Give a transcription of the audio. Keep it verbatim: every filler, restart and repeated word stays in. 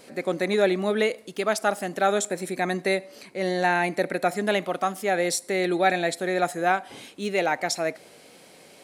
de contenido al inmueble y que va a estar centrado específicamente en la interpretación de la importancia de este lugar en la historia de la ciudad y de la Casa de